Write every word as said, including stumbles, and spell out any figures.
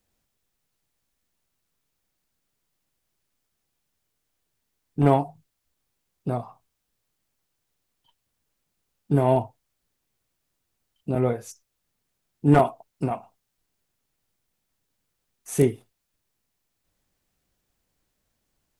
No, no, no, no lo es. No, no, sí,